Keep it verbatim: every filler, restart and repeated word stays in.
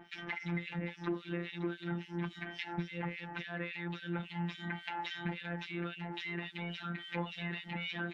मेरे भोले बलम मेरे प्यारे बलम मेरा जीवन तेरे बिना ओ मेरे पिया